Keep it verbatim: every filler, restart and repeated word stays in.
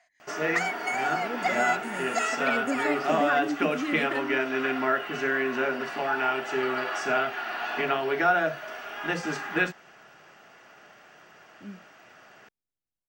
See? Yeah, yeah it's, uh, oh, that's Coach Campbell getting it in. Mark Kazarian's out on the floor now, too. It's, uh, you know, we gotta, this is, this.